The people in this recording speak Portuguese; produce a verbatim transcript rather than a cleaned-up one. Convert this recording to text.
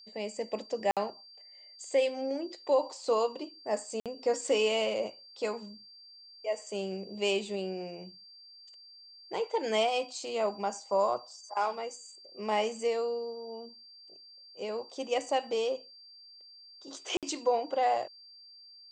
Conhecer Portugal. Sei muito pouco sobre, assim, o que eu sei é que eu, assim, vejo em, na internet algumas fotos, tal, mas, mas eu, eu queria saber o que que tem de bom para